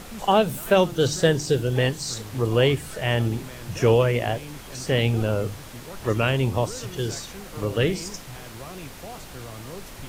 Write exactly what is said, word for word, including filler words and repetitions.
I've felt a sense of immense relief and joy at seeing the remaining hostages released.